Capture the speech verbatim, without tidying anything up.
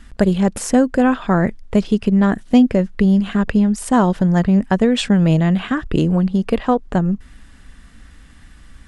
but he had so good a heart that he could not think of being happy himself and letting others remain unhappy when he could help them.